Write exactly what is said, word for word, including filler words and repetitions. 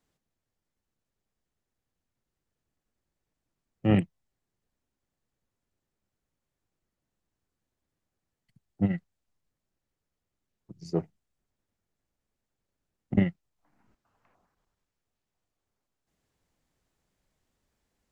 مم. مم. بالظبط. مم.